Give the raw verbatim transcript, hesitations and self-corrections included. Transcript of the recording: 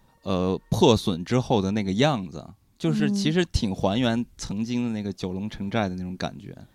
呃破损之后的那个样子，就是其实挺还原曾经的那个九龙城寨的那种感觉。